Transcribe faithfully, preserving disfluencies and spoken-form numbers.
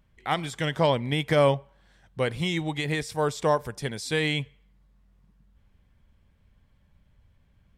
I'm just going to call him Nico, but he will get his first start for Tennessee.